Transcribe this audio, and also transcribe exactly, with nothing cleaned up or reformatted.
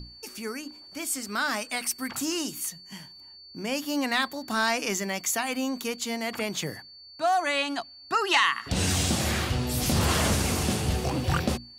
Fury, this is my expertise. Making an apple pie is an exciting kitchen adventure. Boring. Booyah!